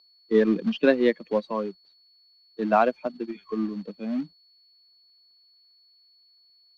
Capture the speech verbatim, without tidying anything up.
هي المشكلة هي كانت وسايط، اللي عارف حد بيقول له، أنت فاهم؟